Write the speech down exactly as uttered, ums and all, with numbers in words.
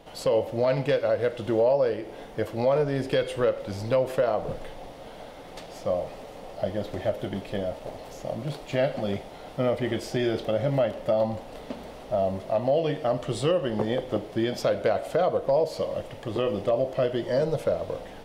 So if one get, I have to do all eight. If one of these gets ripped, there's no fabric. So I guess we have to be careful. So I'm just gently, I don't know if you can see this, but I have my thumb. Um, I'm only, I'm preserving the, the, the inside back fabric also. I have to preserve the double piping and the fabric.